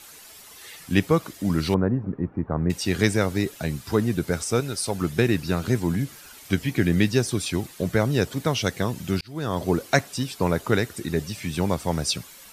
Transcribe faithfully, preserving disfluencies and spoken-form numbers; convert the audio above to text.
L'époque où le journalisme était un métier réservé à une poignée de personnes semble bel et bien révolue depuis que les médias sociaux ont permis à tout un chacun de jouer un rôle actif dans la collecte et la diffusion d'informations.